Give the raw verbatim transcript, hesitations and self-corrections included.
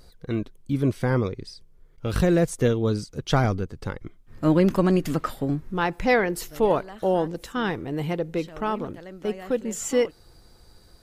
and even families. Rachel Letzter was a child at the time. My parents fought all the time, and they had a big problem. They couldn't sit